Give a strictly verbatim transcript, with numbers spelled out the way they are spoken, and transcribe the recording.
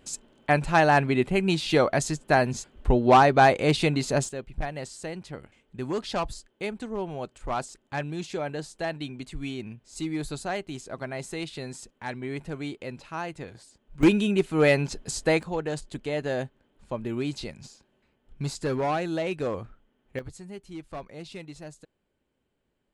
and Thailand with the technical assistance provided by Asian Disaster Preparedness Center. The workshops aim to promote trust and mutual understanding between civil society organizations and military entities, bringing different stakeholders together from the regions. Mister Roy Lego, representative from Asian Disaster